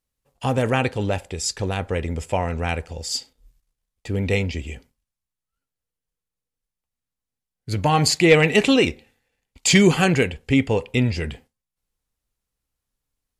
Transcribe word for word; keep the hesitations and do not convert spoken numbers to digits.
Are there radical leftists collaborating with foreign radicals to endanger you? There's a bomb scare in Italy. two hundred people injured.